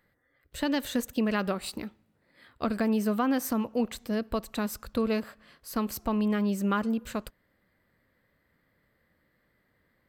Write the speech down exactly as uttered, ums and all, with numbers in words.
Przede wszystkim radośnie. Organizowane są uczty, podczas których są wspominani zmarli przodkowie.